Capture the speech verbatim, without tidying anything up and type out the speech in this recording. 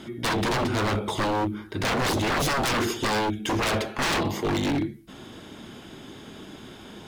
they don't have a clue that I was using their flow to write a poem for you.